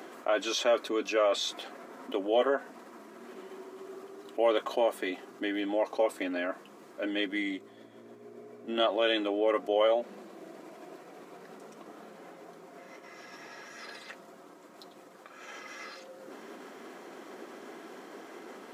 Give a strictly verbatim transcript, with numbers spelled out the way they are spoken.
I just have to adjust the water or the coffee, maybe more coffee in there, and maybe not letting the water boil.